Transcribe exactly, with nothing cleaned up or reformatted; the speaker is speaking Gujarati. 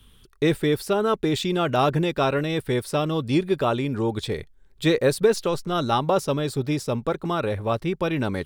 એ ફેફસાંના પેશીના ડાઘને કારણે ફેફસાંનો દીર્ઘકાલીન રોગ છે, જે એસ્બેસ્ટોસના લાંબા સમય સુધી સંપર્કમાં રહેવાથી પરિણમે છે.